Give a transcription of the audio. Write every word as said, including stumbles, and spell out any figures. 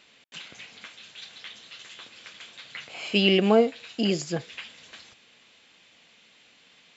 фильмы из